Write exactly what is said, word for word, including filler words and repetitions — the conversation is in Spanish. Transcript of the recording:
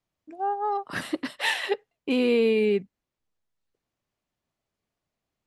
No. Y